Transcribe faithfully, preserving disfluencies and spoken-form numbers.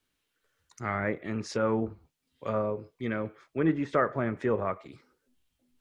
All right. And so, uh, you know, when did you start playing field hockey?